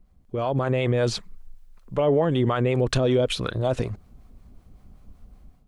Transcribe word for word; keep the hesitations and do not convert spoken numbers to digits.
Well, my name is, but I warn you, my name will tell you absolutely nothing.